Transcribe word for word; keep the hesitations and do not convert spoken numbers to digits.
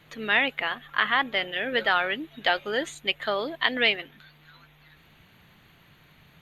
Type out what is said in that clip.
To America, I had dinner with Aaron, Douglas, Nicole, and Raymond.